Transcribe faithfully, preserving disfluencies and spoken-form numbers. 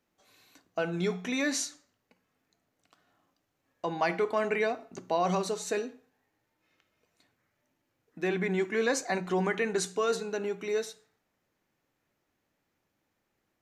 A nucleus, a mitochondria, the powerhouse of cell. There will be nucleolus and chromatin dispersed in the nucleus.